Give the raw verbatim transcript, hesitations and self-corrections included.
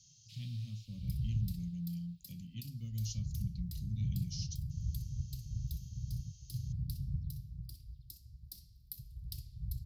Kein Herr vor der Ehrenbürger mehr, da die Ehrenbürgerschaft mit dem Tode erlischt.